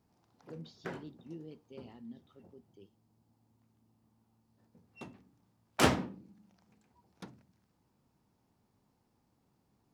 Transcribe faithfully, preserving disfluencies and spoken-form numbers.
comme si les dieux étaient à notre côté.